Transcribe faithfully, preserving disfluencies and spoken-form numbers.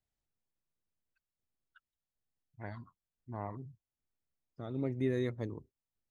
نعم. نعم. معلومة جديدة دي وحلوة.